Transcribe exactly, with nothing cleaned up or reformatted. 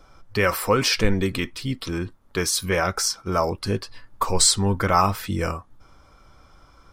Der vollständige Titel des Werks lautet "Cosmographia".